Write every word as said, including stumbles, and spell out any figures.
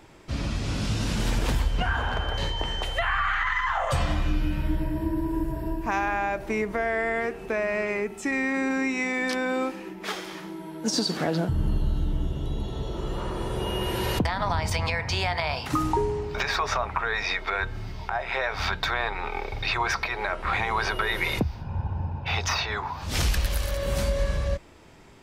Happy birthday to you. This is a present. Analyzing your D N A. This will sound crazy, but I have a twin. He was kidnapped when he was a baby. It's you.